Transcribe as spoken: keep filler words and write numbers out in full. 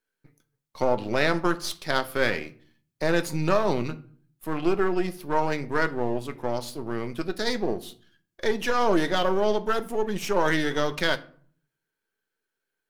called Lambert's Cafe, and it's known for literally throwing bread rolls across the room to the tables. Hey, Joe, you got a roll of bread for me? Sure, here you go, Cat.